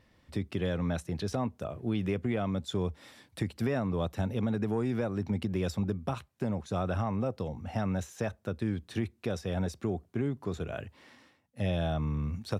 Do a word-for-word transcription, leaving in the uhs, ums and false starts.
tycker är de mest intressanta. Och i det programmet så tyckte vi ändå att henne, jag menar, det var ju väldigt mycket det som debatten också hade handlat om. Hennes sätt att uttrycka sig, hennes språkbruk och sådär. Um, så